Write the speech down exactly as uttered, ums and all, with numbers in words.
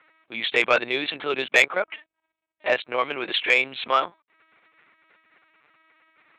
Will you stay by the news until it is bankrupt? Asked Norman with a strange smile.